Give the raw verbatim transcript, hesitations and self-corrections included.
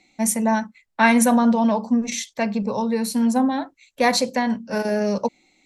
Mesela aynı zamanda onu okumuş da gibi oluyorsunuz ama gerçekten e,